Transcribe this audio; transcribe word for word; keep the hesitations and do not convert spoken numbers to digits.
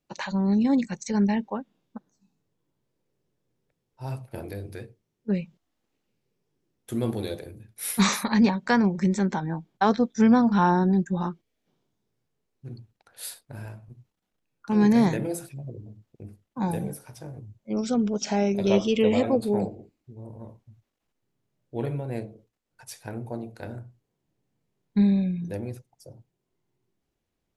아, 당연히 같이 간다 할걸? 아, 그게 안 되는데. 왜? 둘만 보내야 되는데. 아니, 아까는 뭐 괜찮다며. 나도 둘만 가면 좋아. 음. 아, 그냥, 그냥 네 그러면은, 명이서 가자. 응. 네 어, 명이서 가자. 우선 뭐 잘 아까 내가 얘기를 말한 해보고, 것처럼 뭐, 오랜만에 같이 가는 거니까 음, 네 명이서 가자.